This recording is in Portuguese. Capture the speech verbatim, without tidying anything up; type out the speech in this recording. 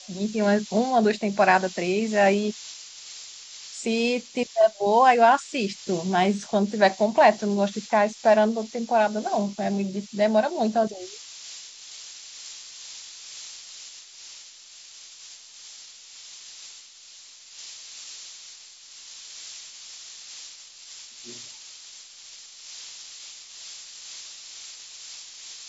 Sim, tem uma, uma, duas temporadas, três, aí se tiver boa, aí eu assisto, mas quando tiver completo, eu não gosto de ficar esperando outra temporada, não. É muito, dif- demora muito, às vezes.